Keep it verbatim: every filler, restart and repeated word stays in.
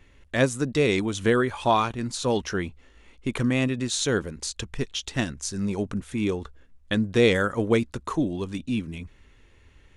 As the day was very hot and sultry, he commanded his servants to pitch tents in the open field, and there await the cool of the evening.